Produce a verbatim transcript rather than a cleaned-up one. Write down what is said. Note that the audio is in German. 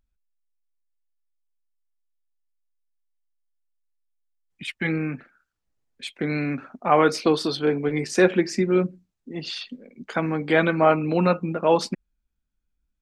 Ich bin, ich bin arbeitslos, deswegen bin ich sehr flexibel. Ich kann mir gerne mal einen Monat rausnehmen